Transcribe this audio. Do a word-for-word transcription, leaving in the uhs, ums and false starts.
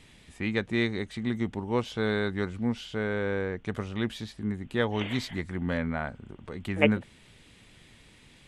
Γιατί εξήγηλε και ο Υπουργός ε, διορισμούς ε, και προσλήψεις στην ειδική αγωγή συγκεκριμένα. Και δίνε...